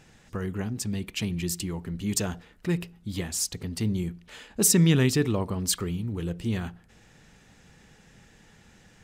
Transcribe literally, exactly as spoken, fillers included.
Program to make changes to your computer. Click Yes to continue. A simulated logon screen will appear.